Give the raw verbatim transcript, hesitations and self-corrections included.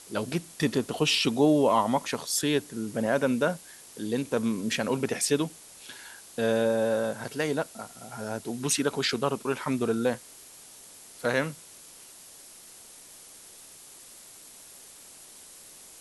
لو جيت ت- تخش جوه اعماق شخصيه البني ادم ده اللي انت م- مش هنقول بتحسده، آه هتلاقي لا، هتبوس ايدك وش وضهر تقول الحمد لله. فاهم؟